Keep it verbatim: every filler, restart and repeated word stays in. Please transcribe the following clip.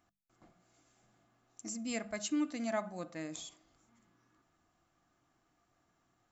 сбер почему ты не работаешь